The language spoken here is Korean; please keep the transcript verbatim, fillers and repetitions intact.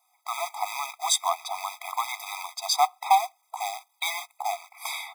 또는 단문 오십 원, 장문 백 원이 드는 문자샵 팔 구일공